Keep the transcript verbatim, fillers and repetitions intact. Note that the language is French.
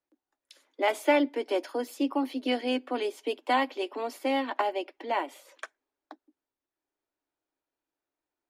La salle peut être aussi configurée pour les spectacles et concerts avec places.